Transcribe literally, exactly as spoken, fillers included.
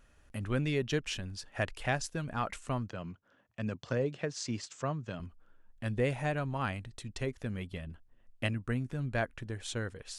And when the Egyptians had cast them out from them, and the plague had ceased from them, and they had a mind to take them again, and bring them back to their service,